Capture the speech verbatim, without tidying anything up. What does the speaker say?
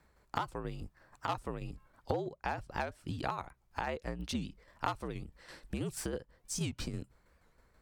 offering offering O F F E R I N G offering 名词祭品